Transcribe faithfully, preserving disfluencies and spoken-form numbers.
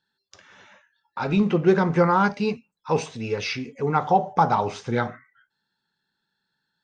Ha vinto due campionati austriaci e una Coppa d'Austria.